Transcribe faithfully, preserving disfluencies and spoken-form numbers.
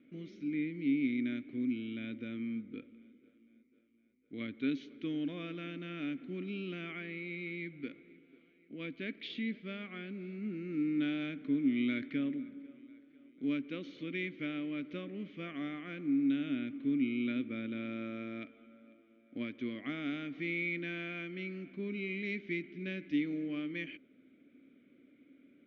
المسلمين كل ذنب وتستر لنا كل عيب وتكشف عنا كل كرب وتصرف وترفع عنا كل بلاء وتعافينا من كل فتنة ومحنة